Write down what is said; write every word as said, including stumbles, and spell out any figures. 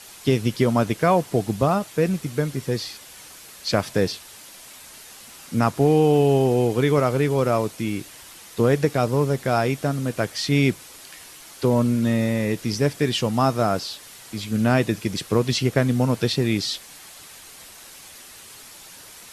και δικαιωματικά ο Πογκμπά παίρνει την πέμπτη θέση σε αυτές. Να πω γρήγορα γρήγορα ότι το έντεκα δώδεκα ήταν μεταξύ των, ε, της δεύτερης ομάδας της United και της πρώτης, είχε κάνει μόνο τέσσερις